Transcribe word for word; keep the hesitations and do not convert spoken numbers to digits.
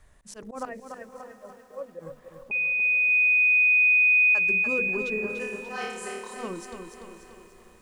I said, what I what I had the good which is closed.